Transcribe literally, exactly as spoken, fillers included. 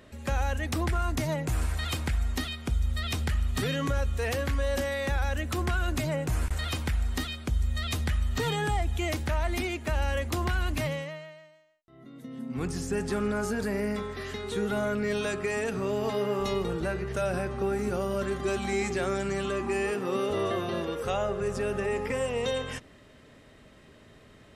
Car घुमांगे फिर मैं ते मेरे यार घुमांगे, फिर लेके काली कार घुमांगे। मुझसे जो नजरें चुराने लगे हो, लगता है कोई और गली जाने लगे हो। ख्वाब जो देखे